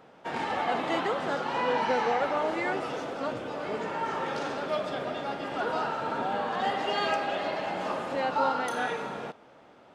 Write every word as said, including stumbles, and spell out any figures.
Habitez donc, ça, de voir about here? C'est à toi maintenant.